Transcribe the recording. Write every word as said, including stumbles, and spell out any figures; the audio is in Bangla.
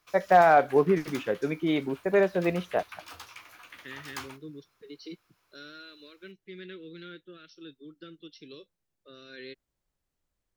একটা গভীর বিষয়। তুমি কি বুঝতে পেরেছো জিনিসটা? হ্যাঁ হ্যাঁ বন্ধু, বুঝতে পেরেছি। আহ মর্গান ফ্রিম্যানের অভিনয় তো আসলে দুর্দান্ত ছিল।